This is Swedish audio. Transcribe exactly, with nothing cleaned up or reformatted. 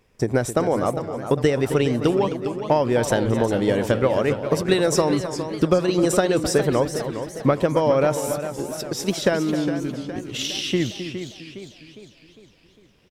till nästa månad. Och det vi får in då avgör sen hur många vi gör i februari. Och så blir det en sån, då behöver ingen signa upp sig för något. Man kan bara swisha en tjugo